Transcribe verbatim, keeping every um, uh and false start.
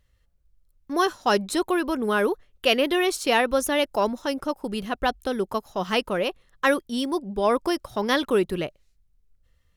মই সহ্য কৰিব নোৱাৰো কেনেদৰে শ্বেয়াৰ বজাৰে কম সংখ্যক সুবিধাপ্ৰাপ্ত লোকক সহায় কৰে আৰু ই মোক বৰকৈ খঙাল কৰি তোলে।